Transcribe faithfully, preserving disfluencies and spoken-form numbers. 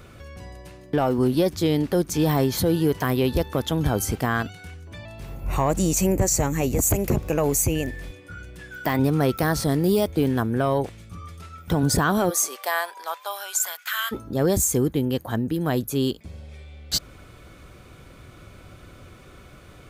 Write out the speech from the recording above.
來回一轉都只係需要大約一個鐘頭時間，可以稱得上係一星級嘅路線。但因為加上呢一段林路，同稍後時間落到去石灘有一小段嘅裙邊位置，